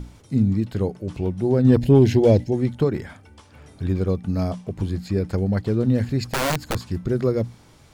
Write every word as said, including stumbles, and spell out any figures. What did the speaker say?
инвитро оплодување продолжуваат во Викторија. Лидерот на опозицијата во Македонија Христијан Мицкоски предлага